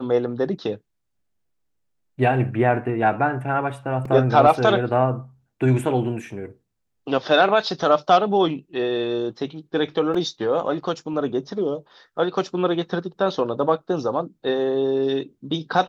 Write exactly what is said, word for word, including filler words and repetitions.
mailim dedi ki. Yani bir yerde ya ben Fenerbahçe taraftarının Galatasaray'a göre daha duygusal olduğunu düşünüyorum. Ya Fenerbahçe taraftarı bu e, teknik direktörleri istiyor. Ali Koç bunları getiriyor. Ali Koç bunları getirdikten sonra da baktığın zaman e, bir kat